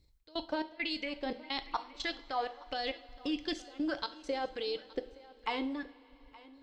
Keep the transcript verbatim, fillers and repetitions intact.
धोखाधड़ी दे कन्नै आंशिक तौर पर इक संघ आसेआ प्रेरित एन